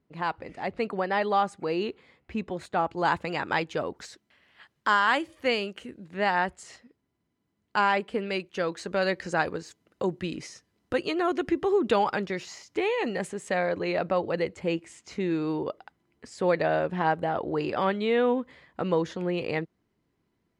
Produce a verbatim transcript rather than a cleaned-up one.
happened. I think when I lost weight, people stopped laughing at my jokes. I think that I can make jokes about it because I was obese. But, you know, the people who don't understand necessarily about what it takes to sort of have that weight on you emotionally and